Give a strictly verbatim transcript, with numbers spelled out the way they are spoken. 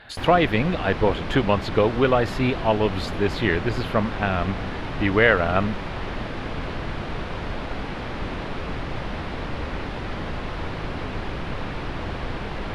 Thriving, I bought it two months ago. Will I see olives this year? This is from Anne. Beware, Anne.